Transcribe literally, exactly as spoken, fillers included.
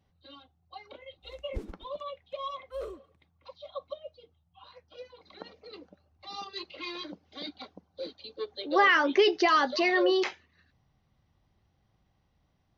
John, wait, where is Bacon? Oh my god! I killed Bacon! I killed Bacon! Oh, we killed Bacon! Wait, people think wow, good job, Jeremy.